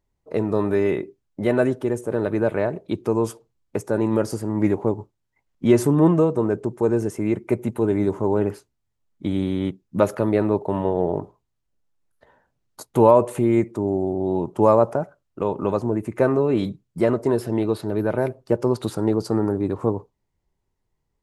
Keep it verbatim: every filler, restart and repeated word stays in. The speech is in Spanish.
en donde ya nadie quiere estar en la vida real y todos están inmersos en un videojuego. Y es un mundo donde tú puedes decidir qué tipo de videojuego eres. Y vas cambiando como tu outfit, tu, tu avatar, lo, lo vas modificando y ya no tienes amigos en la vida real, ya todos tus amigos son en el videojuego.